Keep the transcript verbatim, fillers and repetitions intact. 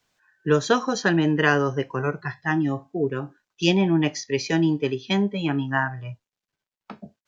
Los ojos almendrados de color castaño oscuro tienen una expresión inteligente y amigable.